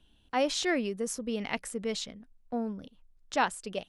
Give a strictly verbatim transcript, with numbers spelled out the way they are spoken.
I assure you this will be an exhibition only, just a game.